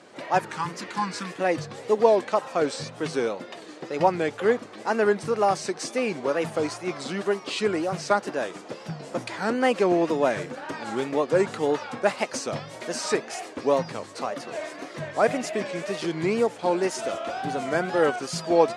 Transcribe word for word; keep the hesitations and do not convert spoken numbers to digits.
I've come to contemplate the World Cup hosts, Brazil. They won their group and they're into the last sixteen, where they face the exuberant Chile on Saturday. But can they go all the way and win what they call the Hexa, the sixth World Cup title? I've been speaking to Juninho Paulista, who's a member of the squad